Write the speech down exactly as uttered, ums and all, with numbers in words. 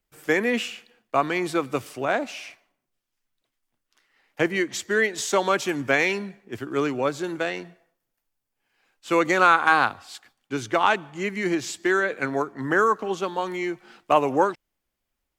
finish by means of the flesh? Have you experienced so much in vain if it really was in vain? So again, I ask, does God give you his Spirit and work miracles among you by the works